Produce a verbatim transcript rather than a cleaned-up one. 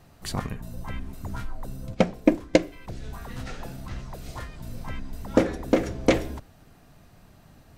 on it.